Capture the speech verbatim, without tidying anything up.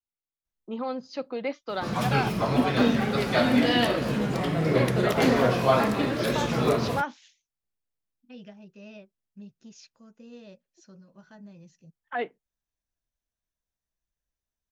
日本食レストランからお待たせしてたので、それでします。海外でメキシコでそのわかんないですけど、はい。